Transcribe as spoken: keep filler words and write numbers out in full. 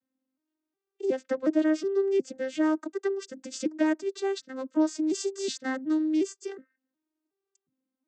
Я с тобой дорожу, но мне тебя жалко, потому что ты всегда отвечаешь на вопросы, не сидишь на одном месте.